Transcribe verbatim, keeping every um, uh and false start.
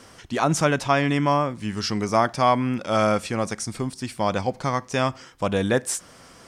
Die Anzahl der Teilnehmer, wie wir schon gesagt haben, äh, vierhundertsechsundfünfzig war der Hauptcharakter, war der letzte